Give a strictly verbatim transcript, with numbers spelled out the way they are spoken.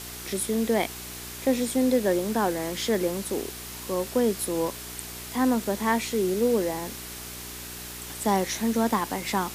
之军队。这支军队的领导人是领主和贵族，他们和他是一路人。在穿着打扮上，